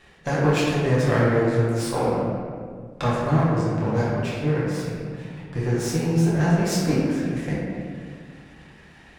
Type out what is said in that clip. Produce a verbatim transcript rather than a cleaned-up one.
That which tendeth rightly from the soul doth not resemble that which heareth, because it seems that as he speaks he thinks.